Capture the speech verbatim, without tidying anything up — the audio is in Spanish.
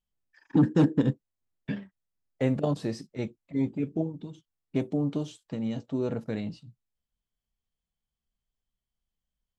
Entonces, eh, ¿qué, qué puntos, qué puntos tenías tú de referencia?